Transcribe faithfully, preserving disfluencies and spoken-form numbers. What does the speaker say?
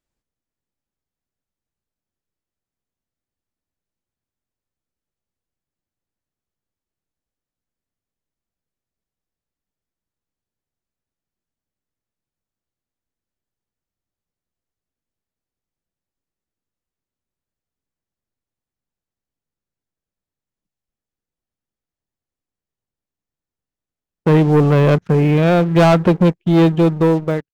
सही बोल रहा है यार, सही है। अब जहाँ तक है कि ये जो दो बैट